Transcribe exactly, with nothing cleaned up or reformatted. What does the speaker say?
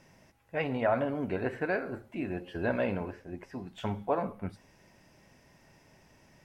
Ayen yeɛnan ungal atrar d tidet d amaynut deg tuget meqqren n tmesliwt.